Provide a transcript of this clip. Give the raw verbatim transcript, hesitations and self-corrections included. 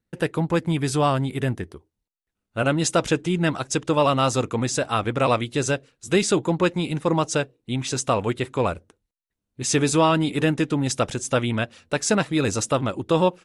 kompletní vizuální identitu. Rada města před týdnem akceptovala názor komise a vybrala vítěze, zde jsou kompletní informace, jímž se stal Vojtěch Kollert. Když si vizuální identitu města představíme, tak se na chvíli zastavme u toho,